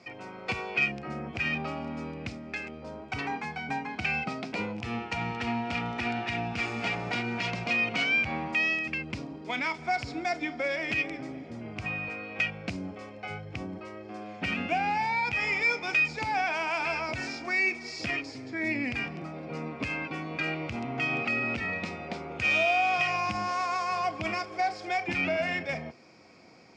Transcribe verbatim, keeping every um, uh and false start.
When I first met you, babe, baby, you were just sweet sixteen. Oh, when I first met you, baby,